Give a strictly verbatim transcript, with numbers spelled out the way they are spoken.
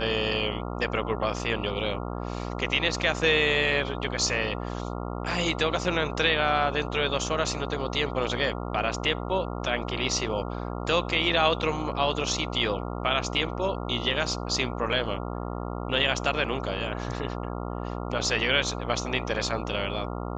de, de preocupación, yo creo. Que tienes que hacer, yo qué sé, ay, tengo que hacer una entrega dentro de dos horas y no tengo tiempo, no sé qué. Paras tiempo, tranquilísimo. Tengo que ir a otro, a otro sitio, paras tiempo y llegas sin problema. No llegas tarde nunca ya. No sé, yo creo que es bastante interesante, la verdad.